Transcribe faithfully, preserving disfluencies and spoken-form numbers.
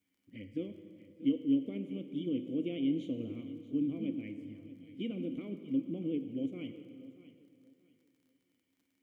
哎，所以有有关什么诋毁国家元首啦、哈军方的代志啊，伊人就头拢拢会无啥。